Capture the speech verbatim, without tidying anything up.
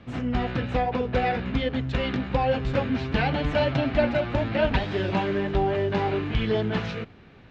Auf den Zauberberg, wir betreten Feuer zum Sternenzeit und Götterfunkeln. Alte Räume, neue Namen, viele Menschen.